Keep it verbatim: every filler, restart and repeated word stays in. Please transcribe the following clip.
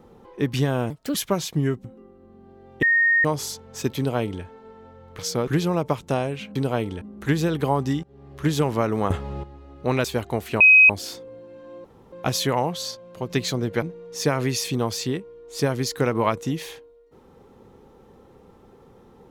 eh bien, tout se passe mieux. Et la chance, c'est une règle. Personne, plus on la partage, une règle. Plus elle grandit, plus on va loin. On a à se faire confiance. Assurance, protection des personnes, services financiers, services collaboratifs.